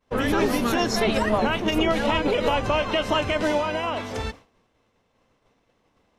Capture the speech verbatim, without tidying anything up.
Tighten your account here by boat just like everyone else.